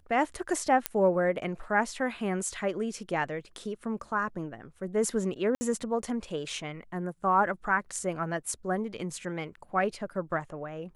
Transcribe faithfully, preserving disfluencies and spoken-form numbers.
Beth took a step forward and pressed her hands tightly together to keep from clapping them, for this was an irresistible temptation, and the thought of practicing on that splendid instrument quite took her breath away.